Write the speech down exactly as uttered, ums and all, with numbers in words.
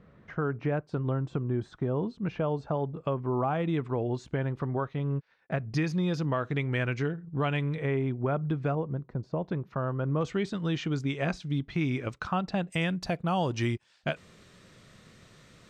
her jets and learn some new skills. Michelle's held a variety of roles spanning from working at Disney as a marketing manager, running a web development consulting firm, and most recently she was the S V P of content and technology at